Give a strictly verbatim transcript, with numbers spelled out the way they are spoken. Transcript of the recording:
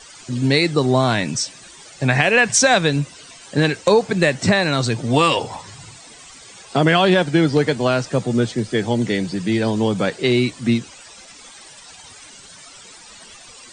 made the lines, and I had it at seven, and then it opened at ten, and I was like, whoa. I mean, all you have to do is look at the last couple of Michigan State home games. They beat Illinois by eight, beat